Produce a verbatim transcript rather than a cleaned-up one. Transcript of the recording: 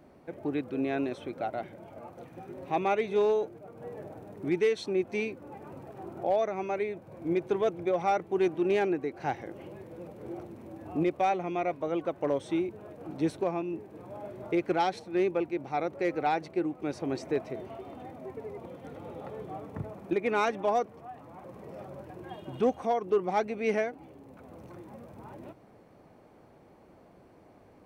पूरी दुनिया ने स्वीकारा है। हमारी जो विदेश नीति और हमारी मित्रवत व्यवहार पूरी दुनिया ने देखा है। नेपाल हमारा बगल का पड़ोसी, जिसको हम एक राष्ट्र नहीं बल्कि भारत का एक राज्य के रूप में समझते थे, लेकिन आज बहुत दुख और दुर्भाग्य भी है